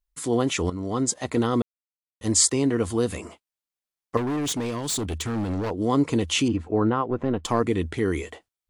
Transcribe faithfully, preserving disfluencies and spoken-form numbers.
influential in one's economic and standard of living. Arrears may also determine what one can achieve or not within a targeted period.